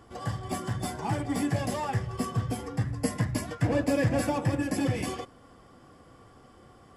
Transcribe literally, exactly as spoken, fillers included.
Arbitri de var. Uite-le că s-a făcut de